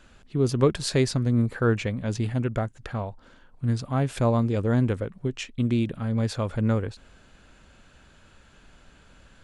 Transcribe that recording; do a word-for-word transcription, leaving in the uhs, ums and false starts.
He was about to say something encouraging as he handed back the towel, when his eye fell on the other end of it, which, indeed, I myself had noticed.